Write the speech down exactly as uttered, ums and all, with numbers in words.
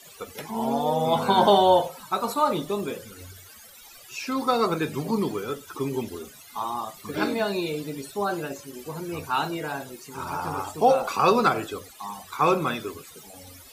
어, 아까 소환이 있던데. 슈가가 근데 누구누구예요? 근근보요. 아, 그 한 명이 이름이 소환이라는 친구고, 한 명이 가은이라는 친구가 같은 거 슈가. 어, 가은 알죠? 아. 가은 많이 들어봤어요. 어.